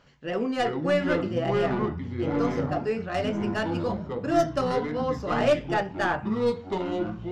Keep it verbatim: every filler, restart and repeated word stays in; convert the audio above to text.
reúne al pueblo y le daré agua. Entonces cantó Israel este cántico, brotó gozo a él cantar.